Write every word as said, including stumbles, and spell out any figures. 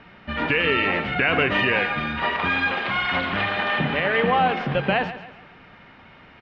Dave Dameshek. There he was, the best